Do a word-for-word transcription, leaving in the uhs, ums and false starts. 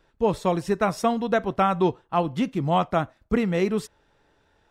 por solicitação do deputado Aldique Mota, primeiros.